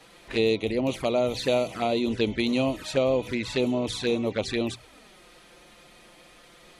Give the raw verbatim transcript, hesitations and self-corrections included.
que queríamos falar xa hai un tempiño, xa o fixemos en ocasións